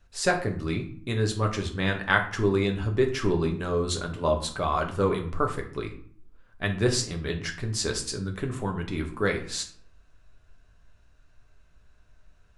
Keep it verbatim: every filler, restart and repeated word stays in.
Secondly, inasmuch as man actually and habitually knows and loves God, though imperfectly, and this image consists in the conformity of grace.